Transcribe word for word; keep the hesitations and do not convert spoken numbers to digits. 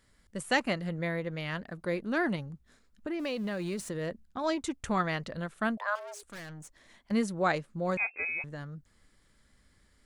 The second had married a man of great learning, but he made no use of it, only to torment and affront his friends and his wife more than them.